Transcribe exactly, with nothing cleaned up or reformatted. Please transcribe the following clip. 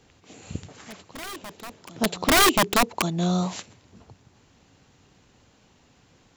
открой ютуб канал